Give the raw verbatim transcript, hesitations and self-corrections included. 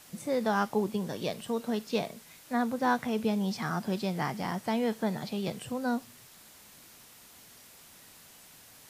每次都要固定的演出推荐。那不知道 K 编你想要推荐大家三月份哪些演出呢？